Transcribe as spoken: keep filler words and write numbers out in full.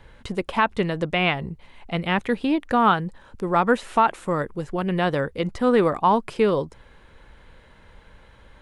to the captain of the band, and after he had gone, the robbers fought for it with one another until they were all killed.